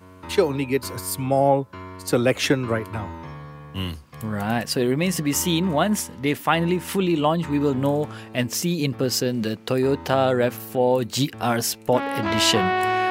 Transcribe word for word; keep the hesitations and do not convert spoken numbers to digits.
Malaysia only gets a small selection right now. Mm. Right, so it remains to be seen. Once they finally fully launch, we will know and see in person the Toyota RAV four G R Sport Edition.